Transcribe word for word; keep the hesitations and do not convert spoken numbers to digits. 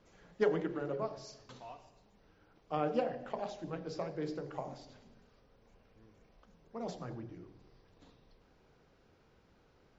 Yeah, we could rent a bus. Cost? Uh, yeah, cost. We might decide based on cost. What else might we do?